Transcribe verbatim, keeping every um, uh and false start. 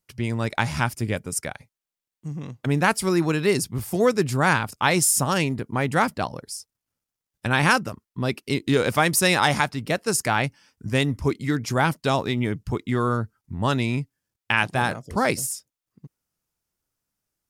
to being like, I have to get this guy. Mm-hmm. I mean, that's really what it is. Before the draft, I signed my draft dollars and I had them. I'm like, you know, if I'm saying I have to get this guy, then put your draft dollar and you put your money at that price.